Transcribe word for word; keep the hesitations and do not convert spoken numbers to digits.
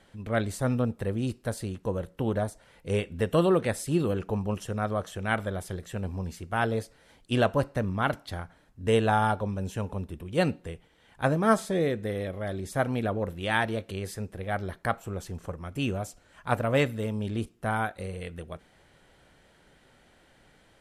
realizando entrevistas y coberturas eh, de todo lo que ha sido el convulsionado accionar de las elecciones municipales y la puesta en marcha de la Convención Constituyente, además eh, de realizar mi labor diaria, que es entregar las cápsulas informativas a través de mi lista eh, de WhatsApp.